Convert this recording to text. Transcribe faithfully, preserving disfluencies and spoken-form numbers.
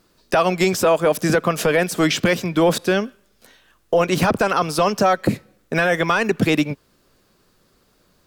Darum ging es auch auf dieser Konferenz, wo ich sprechen durfte. Und ich habe dann am Sonntag in einer Gemeinde predigen